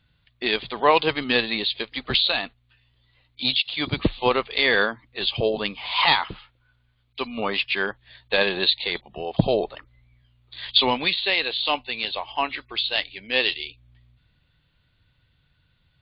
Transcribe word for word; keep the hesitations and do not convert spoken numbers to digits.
if the relative humidity is fifty percent, each cubic foot of air is holding half the moisture that it is capable of holding. So when we say that something is one hundred percent humidity,